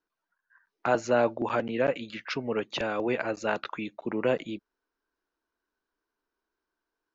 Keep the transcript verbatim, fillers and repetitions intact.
azaguhanira igicumuro cyawe, azatwikurura ibibi